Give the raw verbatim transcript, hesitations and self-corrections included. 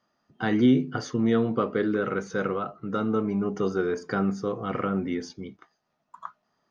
Allí asumió un papel de reserva, dando minutos de descanso a Randy Smith.